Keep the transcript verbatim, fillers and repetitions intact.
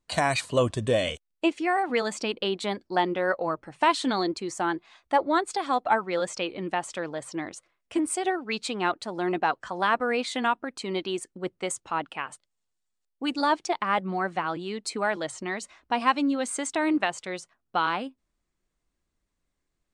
cash flow today. If you're a real estate agent, lender, or professional in Tucson that wants to help our real estate investor listeners, consider reaching out to learn about collaboration opportunities with this podcast. We'd love to add more value to our listeners by having you assist our investors by